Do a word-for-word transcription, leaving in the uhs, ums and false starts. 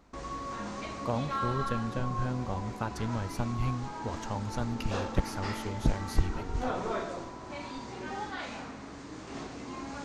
港府正將香港發展為新興和創新企業的首選上市平台